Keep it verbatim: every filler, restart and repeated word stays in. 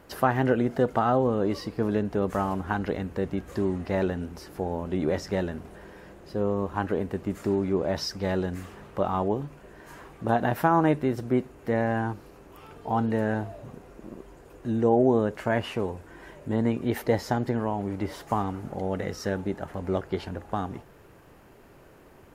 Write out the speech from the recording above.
five hundred liter per hour is equivalent to around one hundred thirty-two gallons for the U S gallon. So one hundred thirty-two U S gallon per hour. But I found it is a bit uh, on the lower threshold, meaning if there's something wrong with this pump or there's a bit of a blockage on the pump,